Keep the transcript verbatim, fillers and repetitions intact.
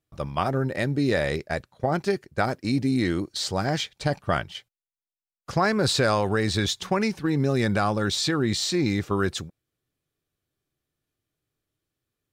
The Modern M B A at quantic.edu slash TechCrunch. Climacell raises twenty-three million dollars Series C for its